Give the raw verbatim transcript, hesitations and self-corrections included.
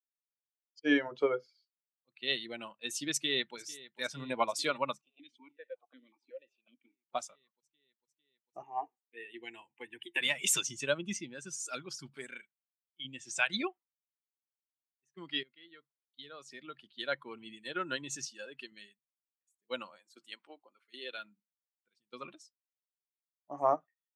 Sí, muchas veces. Okey, y bueno, eh, si ves que, pues, te hacen una evaluación, bueno, si tienes suerte te toca evaluación y si no, pues, pasa. Ajá. Eh, y bueno, pues yo quitaría eso, sinceramente, si me haces algo súper innecesario, es como que, okey, yo quiero hacer lo que quiera con mi dinero, no hay necesidad de que me bueno, en su tiempo, cuando fui eran trescientos dólares. Ajá.